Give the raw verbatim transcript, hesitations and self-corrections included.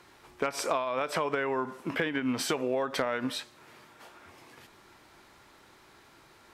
That's, uh, that's how they were painted in the Civil War times.